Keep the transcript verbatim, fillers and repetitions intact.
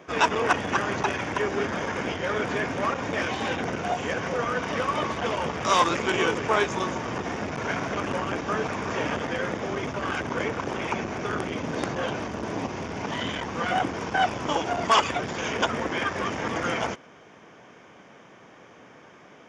Oh, this video is priceless. Oh my.